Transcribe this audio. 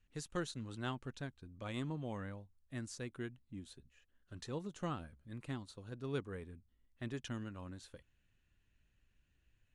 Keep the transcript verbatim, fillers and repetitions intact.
His person was now protected by immemorial and sacred usage, until the tribe and council had deliberated and determined on his fate.